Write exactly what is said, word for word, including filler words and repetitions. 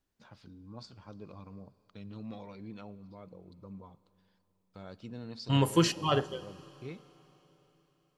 المتحف المصري لحد الاهرامات، لان هم قريبين قوي من بعض او قدام بعض. فاكيد انا نفسي هم ما اجربه فيهوش او بعض نفسي فعلا. اجربه ايه.